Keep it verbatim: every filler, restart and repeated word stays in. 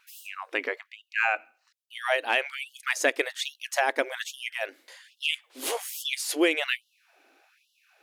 I don't think I can beat that. You're right, I'm going to use my second attack. I'm going to cheat again. You swing and I